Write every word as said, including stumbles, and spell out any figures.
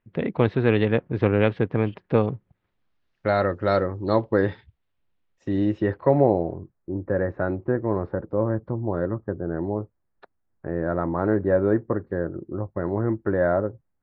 Entonces, con eso se resolvería resolvería absolutamente todo. Claro, claro. No, pues sí, sí es como interesante conocer todos estos modelos que tenemos eh, a la mano el día de hoy porque los podemos emplear